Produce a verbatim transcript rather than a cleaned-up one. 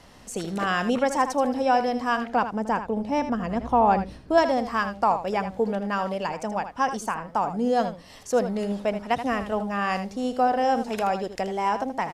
สีมามีประชาชนทยอยเดินทางกลับมาจากกรุงเทพมหานครเพื่อเดินทางต่อไปยังภูมิลำเนาในหลายจังหวัดภาคอีสานต่อเนื่องส่วนหนึ่งเป็นพนักงานโรงงานที่ก็เริ่มทยอยหยุดกันแล้วตั้งแต่